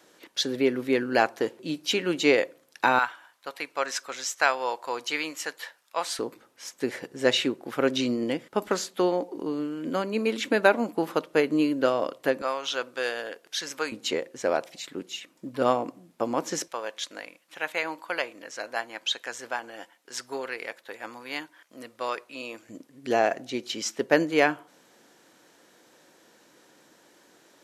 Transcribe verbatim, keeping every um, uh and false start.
przed wielu, wielu laty. I ci ludzie, a do tej pory skorzystało około dziewięćset osób z tych zasiłków rodzinnych, po prostu no, nie mieliśmy warunków odpowiednich do tego, żeby przyzwoicie załatwić ludzi. Do pomocy społecznej trafiają kolejne zadania przekazywane z góry, jak to ja mówię, bo i dla dzieci stypendia